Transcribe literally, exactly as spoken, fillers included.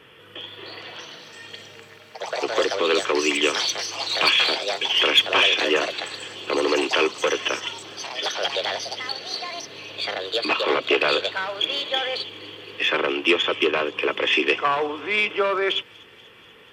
El cuerpo del caudillo pasa, traspasa ya la monumental puerta. Bajo la piedad, esa grandiosa piedad que la preside. Caudillo de